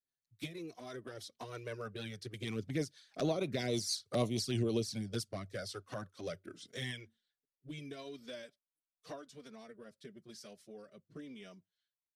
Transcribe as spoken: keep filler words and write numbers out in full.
getting autographs on memorabilia to begin with, because a lot of guys, obviously, who are listening to this podcast are card collectors. And we know that cards with an autograph typically sell for a premium.